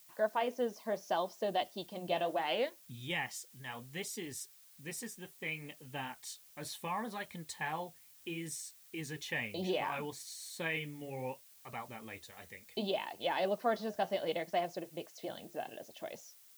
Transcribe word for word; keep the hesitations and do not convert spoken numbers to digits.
sacrifices herself so that he can get away. Yes. Now, this is this is the thing that, as far as I can tell, is is a change. Yeah. But I will say more about that later, I think. Yeah, yeah. I look forward to discussing it later because I have sort of mixed feelings about it as a choice.